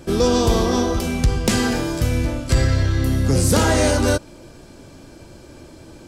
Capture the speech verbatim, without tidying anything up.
Lord, 'cause I am